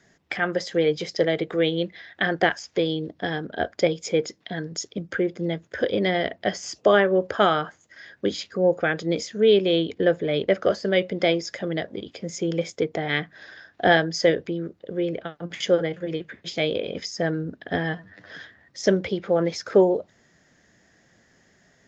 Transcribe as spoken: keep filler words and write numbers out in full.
canvas, really just a load of green, and that's been um, updated and improved, and they've put in a, a spiral path which you can walk around, and it's really lovely. They've got some open days coming up that you can see listed there, um, so it'd be really, I'm sure they'd really appreciate it if some uh, some people on this call